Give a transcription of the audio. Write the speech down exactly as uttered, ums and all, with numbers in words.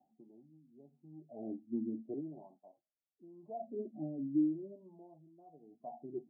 یکی از بزرگترین آنها اینجا این بینی ماه نره تحصیل